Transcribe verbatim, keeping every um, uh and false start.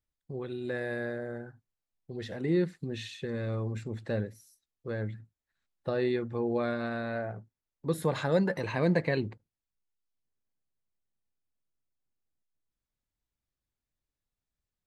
وال ومش أليف، مش ومش مفترس وارد. طيب هو، بص هو الحيوان ده الحيوان ده كلب.